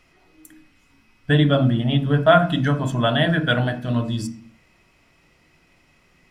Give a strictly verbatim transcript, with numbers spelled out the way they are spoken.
Per i bambini, due parchi gioco sulla neve permettono di